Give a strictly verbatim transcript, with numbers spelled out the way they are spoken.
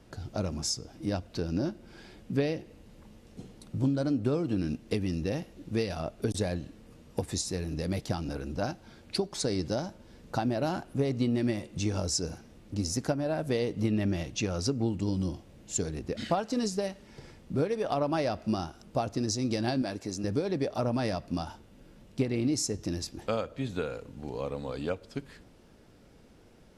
araması yaptığını ve bunların dördünün evinde veya özel ofislerinde, mekanlarında çok sayıda kamera ve dinleme cihazı, gizli kamera ve dinleme cihazı bulduğunu söyledi. Partinizde böyle bir arama yapma, partinizin genel merkezinde böyle bir arama yapma gereğini hissettiniz mi? Evet, biz de bu aramayı yaptık.